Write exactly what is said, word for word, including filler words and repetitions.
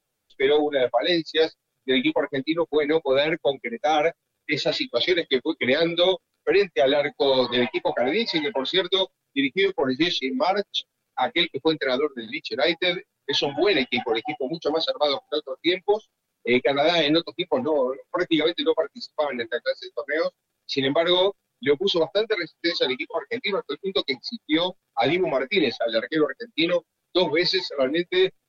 pero una de las falencias del equipo argentino fue no poder concretar esas situaciones que fue creando frente al arco del equipo canadiense, que por cierto, dirigido por Jesse Marsch, aquel que fue entrenador del Leeds United, es un buen equipo, el equipo mucho más armado que en otros tiempos. Eh, Canadá en otros tiempos no, prácticamente no participaba en esta clase de torneos, sin embargo, le opuso bastante resistencia al equipo argentino, hasta el punto que exigió a Dibu Martínez, al arquero argentino, dos veces realmente